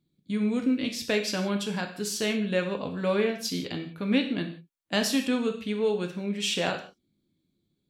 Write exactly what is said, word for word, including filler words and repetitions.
You wouldn't expect someone to have the same level of loyalty and commitment as you do with people with whom you share